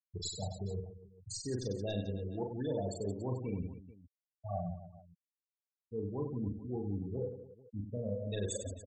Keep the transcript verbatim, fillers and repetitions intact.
perspective, spiritual lens, and they realize they're working, um, they're working before we work. And there's a